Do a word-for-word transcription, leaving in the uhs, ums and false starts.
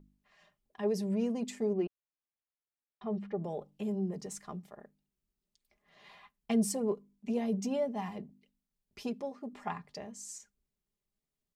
I was really, truly comfortable in the discomfort. And so the idea that people who practice